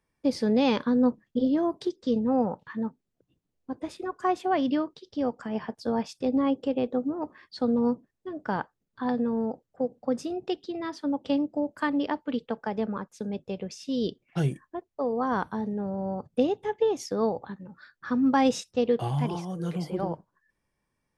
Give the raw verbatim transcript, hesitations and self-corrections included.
ですね。あの、医療機器の、あの、私の会社は医療機器を開発はしてないけれども、その、なんか、あの、こう個人的なその健康管理アプリとかでも集めてるし、はい。あとは、あの、データベースを、あの、販売してるたりすああ、るんなるほど。ですよ。